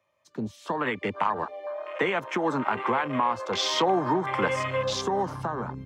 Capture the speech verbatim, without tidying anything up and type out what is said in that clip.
consolidate their power. They have chosen a grandmaster so ruthless, so thorough,